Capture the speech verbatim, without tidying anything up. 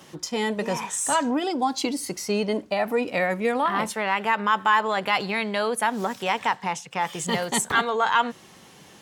ten because yes. God really wants you to succeed in every area of your life. That's right. I got my Bible. I got your notes. I'm lucky I got Pastor Kathy's notes. I'm a, I'm